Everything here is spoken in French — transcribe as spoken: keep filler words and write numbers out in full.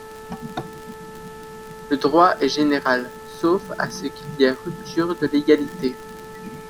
Le droit est général, sauf à ce qu'il y ait rupture de l'égalité.